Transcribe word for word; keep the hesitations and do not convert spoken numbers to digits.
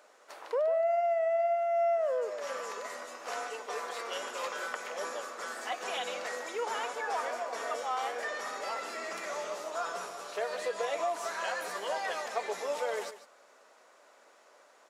I can't either. Will you hike your horse? Come on. Care for some bagels? Absolutely. A couple blueberries.